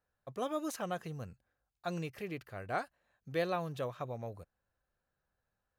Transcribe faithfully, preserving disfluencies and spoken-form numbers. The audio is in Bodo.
माब्लाबाबो सानाखैमोन आंनि क्रेडिट कार्डआ बे लाउन्जआव हाबा मावगोन!